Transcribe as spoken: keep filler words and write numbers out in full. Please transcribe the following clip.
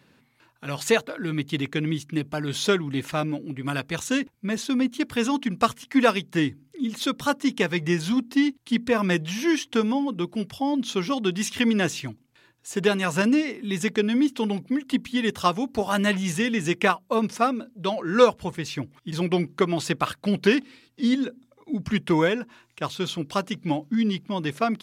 Alors certes, le métier d'économiste n'est pas le seul où les femmes ont du mal à percer, mais ce métier présente une particularité. Il se pratique avec des outils qui permettent justement de comprendre ce genre de discrimination. Ces dernières années, les économistes ont donc multiplié les travaux pour analyser les écarts hommes-femmes dans leur profession. Ils ont donc commencé par compter, ils, ou plutôt elles, car ce sont pratiquement uniquement des femmes